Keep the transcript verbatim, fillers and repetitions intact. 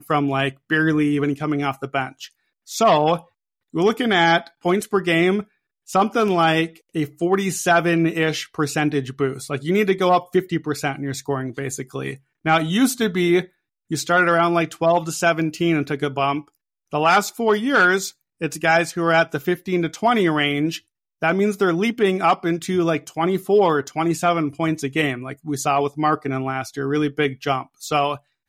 from like barely even coming off the bench. So we're looking at points per game, something like a forty-seven-ish percentage boost. Like you need to go up fifty percent in your scoring, basically. Now, it used to be you started around like twelve to seventeen and took a bump. The last four years, it's guys who are at the fifteen to twenty range. That means they're leaping up into like twenty-four or twenty-seven points a game, like we saw with Markkanen last year, really big jump. So